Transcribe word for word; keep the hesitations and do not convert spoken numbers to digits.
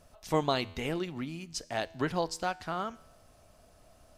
for my daily reads at ritholtz dot com,